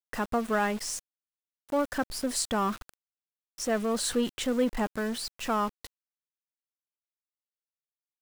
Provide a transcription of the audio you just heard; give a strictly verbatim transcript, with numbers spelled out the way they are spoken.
cup of rice, four cups of stock, several sweet chili peppers, chopped,